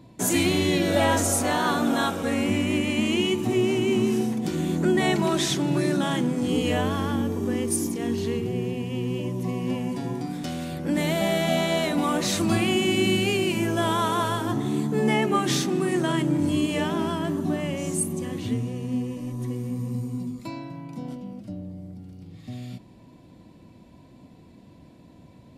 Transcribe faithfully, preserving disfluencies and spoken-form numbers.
Зілляся напити, не мож мила ніяк без тя жити, не мож мила, не мож мила ніяк без тя жити.